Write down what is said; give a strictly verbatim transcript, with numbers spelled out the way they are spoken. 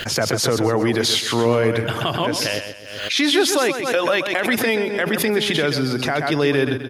This episode where we destroyed. Oh, okay. She's just like, like everything, everything that she does is a calculated